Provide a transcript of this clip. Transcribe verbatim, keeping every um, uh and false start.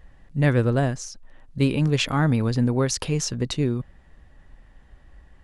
Nevertheless, the English army was in the worst case of the two.